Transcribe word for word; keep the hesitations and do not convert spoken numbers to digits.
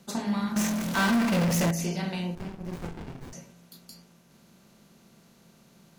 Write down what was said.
son más a que sencillamente diferentes.